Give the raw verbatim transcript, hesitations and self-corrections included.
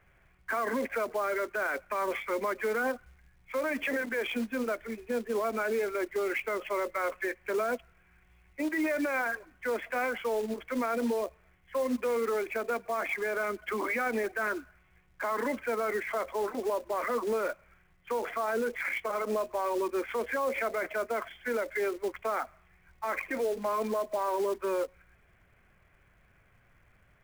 korrupsiya barədə danışdığıma görə, sonra iki min beşinci ildə Prezident İlham Əliyevlə görüşdən sonra bərpa etdilər. İndi yenə göstəriş olmuşdu mənim o son dövr ölkədə baş verən, tüğyan edən, korrupsiya və rüşvətxorluqla bağlı çox sayılı çıxışlarımla bağlıdır. Sosial şəbəkədə, xüsusilə Facebookda aktiv olmağımla bağlıdır.